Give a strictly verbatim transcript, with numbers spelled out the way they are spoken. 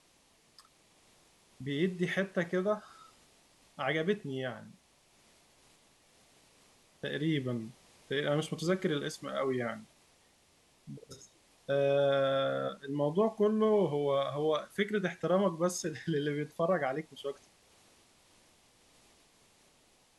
بيدي حتة كده عجبتني يعني. تقريبا. انا مش متذكر الاسم قوي يعني. بس آه الموضوع كله هو هو فكرة احترامك بس للي بيتفرج عليك مش اكتر.